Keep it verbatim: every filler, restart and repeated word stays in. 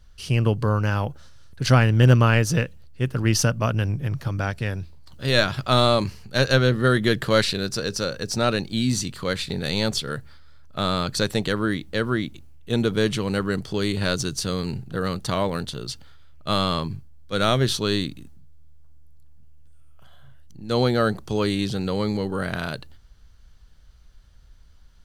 handle burnout, to try and minimize it, hit the reset button and, and come back in? Yeah, um, a, a very good question. It's a, it's a it's not an easy question to answer because uh, I think every every individual and every employee has its own their own tolerances. Um, but obviously, knowing our employees and knowing where we're at,